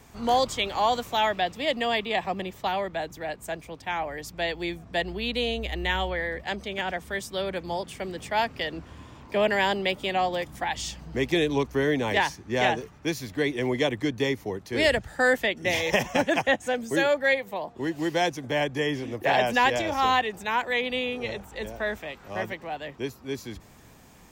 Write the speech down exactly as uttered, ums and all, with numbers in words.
mulching all the flower beds. We had no idea how many flower beds were at Central Towers, but we've been weeding, and now we're emptying out our first load of mulch from the truck and going around and making it all look fresh. Making it look very nice. Yeah, yeah, yeah. Th- this is great, and we got a good day for it, too. We had a perfect day for this. I'm so we, grateful. We, we've had some bad days in the yeah, past. It's not yeah, too so. hot. It's not raining. Yeah, it's it's yeah. perfect. Perfect uh, weather. This This is